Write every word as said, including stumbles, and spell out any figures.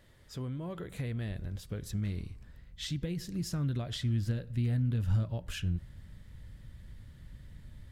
So when Margaret came in and spoke to me, she basically sounded like she was at the end of her option.